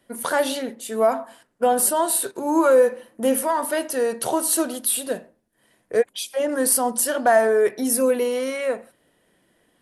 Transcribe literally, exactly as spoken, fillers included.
fragile, tu vois, dans le sens où euh, des fois, en fait, euh, trop de solitude, euh, je vais me sentir bah, euh, isolée,